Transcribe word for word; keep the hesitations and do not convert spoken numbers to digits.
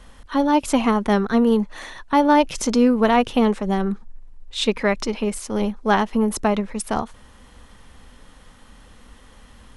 I like to have them. I mean, I like to do what I can for them, she corrected hastily, laughing in spite of herself.